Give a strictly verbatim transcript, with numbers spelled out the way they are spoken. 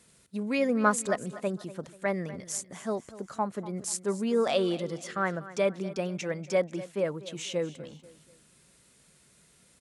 You really must let me thank you for the friendliness, the help, the confidence, the real aid at a time of deadly danger and deadly fear which you showed me.